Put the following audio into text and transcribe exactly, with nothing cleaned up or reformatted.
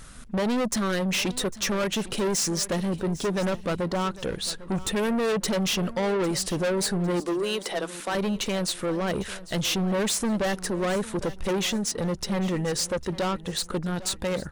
Many a time she took charge of cases that had been given up by the doctors, who turned their attention always to those whom they believed had a fighting chance for life, and she nursed them back to life with a patience and a tenderness that the doctors could not spare.